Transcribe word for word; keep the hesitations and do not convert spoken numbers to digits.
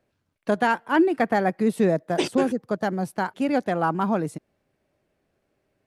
Tota, Annika täällä kysyy, että suositko tämmöistä kirjoitellaan mahdollisimman